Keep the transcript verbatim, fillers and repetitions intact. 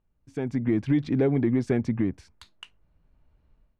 centigrade reach eleven degrees centigrade.